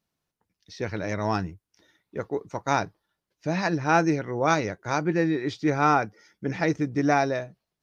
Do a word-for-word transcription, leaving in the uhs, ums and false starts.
الشيخ الأيرواني يقول فقال: فهل هذه الرواية قابلة للاجتهاد من حيث الدلالة؟